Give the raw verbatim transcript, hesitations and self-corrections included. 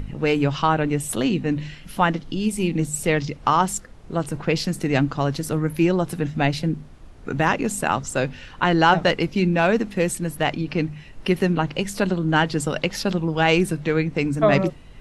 wear your heart on your sleeve and find it easy necessarily to ask lots of questions to the oncologist or reveal lots of information about yourself. So I love yeah. that if you know the person is that, you can give them like extra little nudges or extra little ways of doing things, and oh. maybe